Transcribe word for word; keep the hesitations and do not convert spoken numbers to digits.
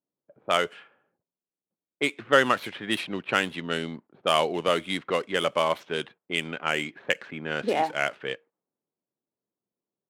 So it's very much a traditional changing room style, although you've got Yellow Bastard in a sexy nurse's Yeah. outfit.